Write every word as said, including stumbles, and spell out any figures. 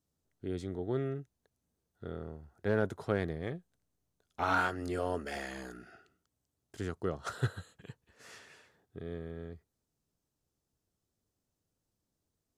이어진 곡은 어, 레나드 코헨의 I'm Your Man 들으셨고요. 에,